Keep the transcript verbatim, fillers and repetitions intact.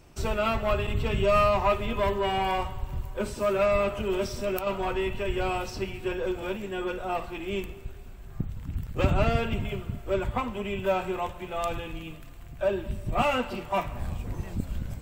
Esselamu aleyke ya Habiballah. Esselatu vesselamu aleyke ya seyyidel evveline vel ahirin. Ve alihim velhamdülillahi rabbil alemin. El Fatiha.